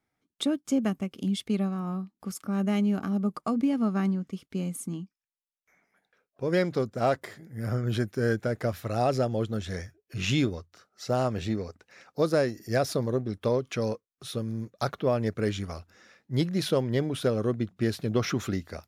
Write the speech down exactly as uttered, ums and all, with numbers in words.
Čo teba tak inšpirovalo ku skladaniu alebo k objavovaniu tých piesní? Poviem to tak, že to je taká fráza možno, že život, sám život. Ozaj, ja som robil to, čo som aktuálne prežíval. Nikdy som nemusel robiť piesne do šuflíka.